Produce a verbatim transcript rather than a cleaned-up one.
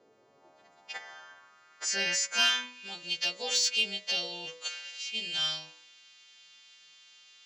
ЦСКА Магнитогорский Металлург. Финал.